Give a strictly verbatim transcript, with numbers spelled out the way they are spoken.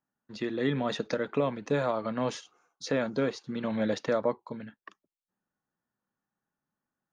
Sille ilmaasjata reklaami teha, aga no see on tõesti minu meelest hea pakkumine.